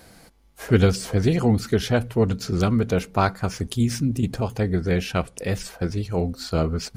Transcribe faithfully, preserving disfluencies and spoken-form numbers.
Für das Versicherungsgeschäft wurde zusammen mit der Sparkasse Gießen die Tochtergesellschaft S Versicherungsservice